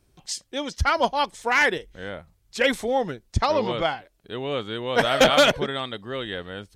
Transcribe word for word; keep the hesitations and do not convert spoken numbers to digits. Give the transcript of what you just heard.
It was Tomahawk Friday. Yeah. Jay Foreman, tell it him was. about it. It was. It was. I, I haven't put it on the grill yet, man. It's